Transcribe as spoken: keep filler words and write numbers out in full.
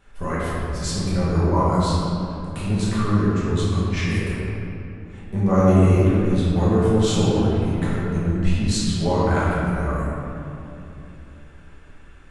Frightful to sink under was the king's courage was unshaken, and by the aid of his wonderful sword he cut them in pieces one after